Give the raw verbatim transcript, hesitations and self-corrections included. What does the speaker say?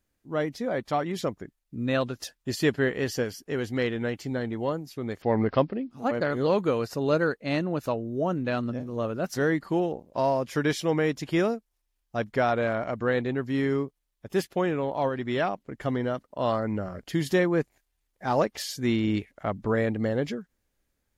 right too. I taught you something. Nailed it. You see up here, it says it was made in nineteen ninety-one. It's when they formed the company. I like their logo. It's the letter N with a one down the yeah. middle of it. That's very cool. All traditional made tequila. I've got a, a brand interview. At this point, it'll already be out, but coming up on uh, Tuesday with Alex, the uh, brand manager.